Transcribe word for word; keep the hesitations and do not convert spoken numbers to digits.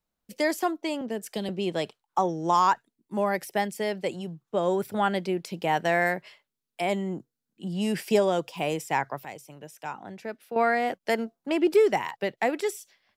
if there's something that's going to be like a lot more expensive that you both want to do together and you feel okay sacrificing the Scotland trip for it, then maybe do that. But I would just